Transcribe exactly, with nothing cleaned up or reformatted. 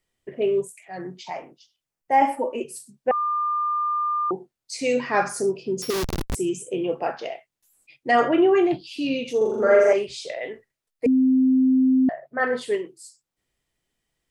things can change. Therefore, it's very important to have some contingencies in your budget. Now, when you're in a huge organisation, the management